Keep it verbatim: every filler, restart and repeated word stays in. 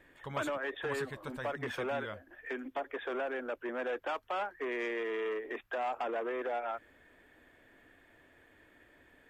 ¿Cómo, bueno, es, ¿cómo se gestó esta parque solar, el parque solar en la primera etapa eh, está a la vera